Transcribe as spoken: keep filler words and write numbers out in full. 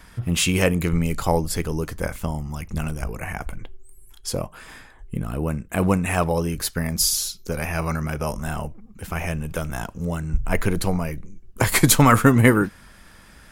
and she hadn't given me a call to take a look at that film, like none of that would have happened. So, you know, I wouldn't, I wouldn't have all the experience that I have under my belt now if I hadn't have done that one. I could have told my, I could have told my roommate